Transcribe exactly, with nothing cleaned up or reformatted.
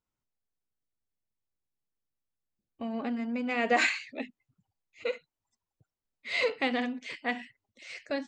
อ๋อ อันนั้นไม่น่า ได้ อันนั้น อะ ก็